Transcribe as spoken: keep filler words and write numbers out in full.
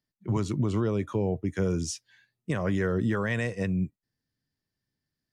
was was really cool because, you know, you're you're in it and